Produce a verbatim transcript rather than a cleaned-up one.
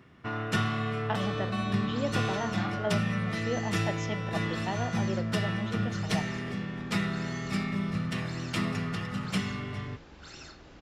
En la terminologia catalana, la denominació ha estat sempre aplicada al director de música sagrat.